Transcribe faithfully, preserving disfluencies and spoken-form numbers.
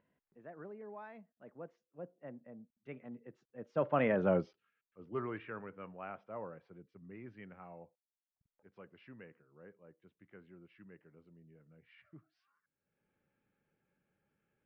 is that really your why? Like, what's what? And and and it's it's so funny as I was I was literally sharing with them last hour. I said it's amazing how it's like the shoemaker, right? Like just because you're the shoemaker doesn't mean you have nice shoes.